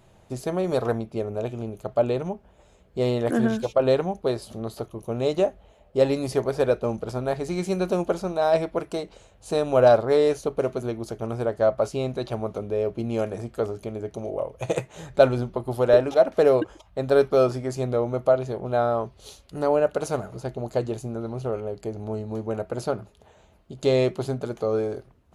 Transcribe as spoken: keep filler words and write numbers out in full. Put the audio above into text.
sistema y me remitieron a la clínica Palermo. Y ahí en la Ajá. clínica Palermo, pues nos tocó con ella. Y al inicio pues era todo un personaje, sigue siendo todo un personaje porque se demora resto, pero pues le gusta conocer a cada paciente, echa un montón de opiniones y cosas que uno dice como wow, tal vez un poco fuera de lugar, pero entre todo sigue siendo, me parece, una, una buena persona. O sea, como que ayer sí nos demostró que es muy muy buena persona. Y que pues entre todo